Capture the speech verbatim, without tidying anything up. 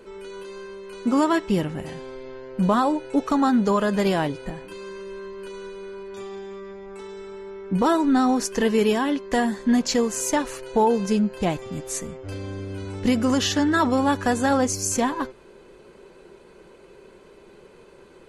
Глава первая. Бал у командора Дориальта. Бал на острове Риальто начался в полдень пятницы. Приглашена была, казалось, вся